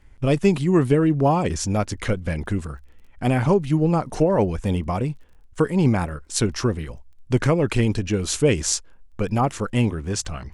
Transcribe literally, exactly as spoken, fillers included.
But I think you were very wise not to cut Vancouver, and I hope you will not quarrel with anybody for any matter so trivial." The color came to Joe's face, but not for anger this time.